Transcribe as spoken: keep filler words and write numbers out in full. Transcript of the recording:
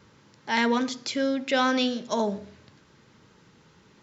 I want to Johnny O.